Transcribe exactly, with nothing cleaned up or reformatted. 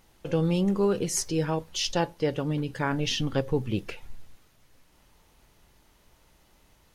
Domingo ist die Hauptstadt der Dominikanischen Republik.